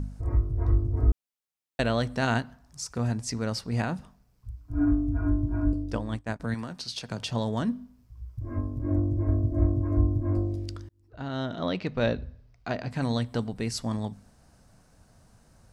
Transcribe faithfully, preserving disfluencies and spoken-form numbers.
I like that. Let's go ahead and see what else we have. Don't like that very much. Let's check out cello one. Uh, I like it, but I, I kind of like double bass one a little